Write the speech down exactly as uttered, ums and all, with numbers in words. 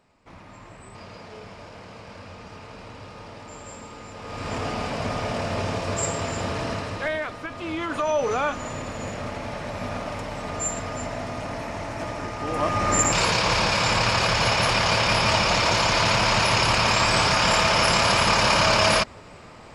Damn, fifty years old, huh? Cool, huh?